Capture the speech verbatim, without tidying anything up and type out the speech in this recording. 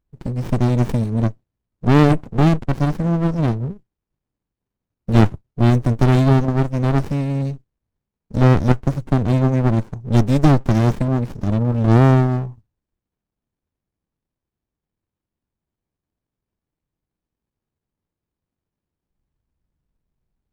Aquí sería el siguiente, mira. Voy a, voy a empezar a hacer un ordinario, ¿no? Ya, voy a intentar ahí ordenar así la, las cosas con, ahí con mi pareja. Y a ti te gustaría así como visitar algún lado.